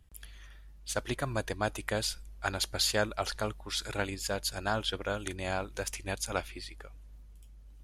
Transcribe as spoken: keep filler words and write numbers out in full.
S'aplica en matemàtiques, en especial als càlculs realitzats en àlgebra lineal destinats a la física.